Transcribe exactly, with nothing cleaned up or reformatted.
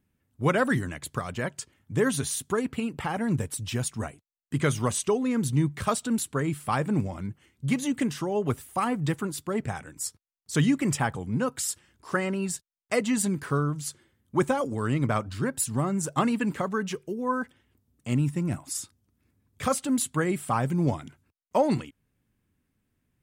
Whatever your next project, there's a spray paint pattern that's just right. Because Rust-Oleum's new Custom Spray five in one gives you control with five different spray patterns. So you can tackle nooks, crannies, edges, and curves without worrying about drips, runs, uneven coverage, or anything else. Custom Spray five in one. Only